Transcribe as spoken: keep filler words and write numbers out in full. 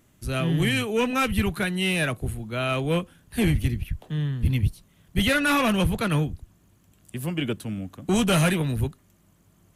uwo mwabyirukanye arakuvuga wo ntibibwira ibyo binibiki bigera naho abantu bavukana ahubwo ivumbi rigatumuka udahari bamuvuga